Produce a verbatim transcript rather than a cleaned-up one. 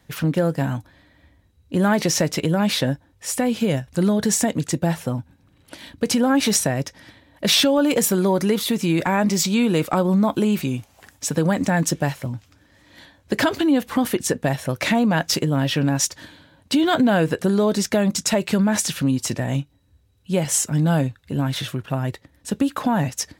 from Gilgal. Elijah said to Elisha, "Stay here, the Lord has sent me to Bethel." But Elisha said, "As surely as the Lord lives with you and as you live, I will not leave you." So they went down to Bethel. The company of prophets at Bethel came out to Elijah and asked, "Do you not know that the Lord is going to take your master from you today?" "Yes, I know," Elisha replied. "So be quiet